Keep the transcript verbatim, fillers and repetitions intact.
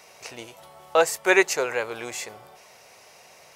a spiritual revolution.